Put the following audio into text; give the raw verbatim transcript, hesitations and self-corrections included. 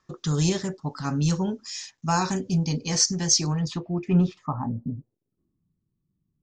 Strukturierte Programmierung waren in den ersten Versionen so gut wie nicht vorhanden.